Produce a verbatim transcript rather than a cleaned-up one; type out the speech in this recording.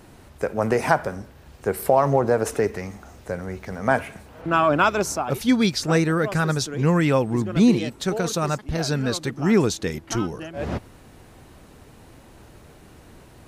that when they happen, they're far more devastating than we can imagine. Now, another side. A few weeks later, economist Nouriel Roubini took us on a pessimistic real estate tour.